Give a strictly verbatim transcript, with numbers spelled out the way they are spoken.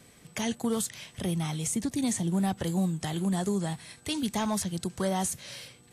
cálculos renales. Si tú tienes alguna pregunta, alguna duda, te invitamos a que tú puedas